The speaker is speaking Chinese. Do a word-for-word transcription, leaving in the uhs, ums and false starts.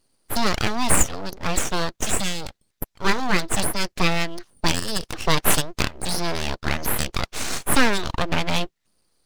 就安慰食物来说，就是往往就是跟回忆或情感就是有关系的。像我奶奶